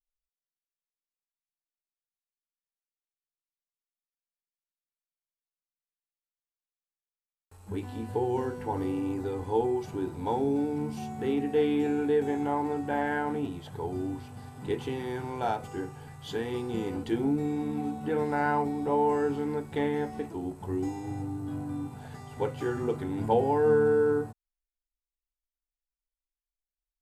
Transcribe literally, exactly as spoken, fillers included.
Wiki four twenty, the host with most day-to-day living on the down east coast, catching lobster, singing tunes, dealing outdoors in the Camp Pickle crew. It's what you're looking for.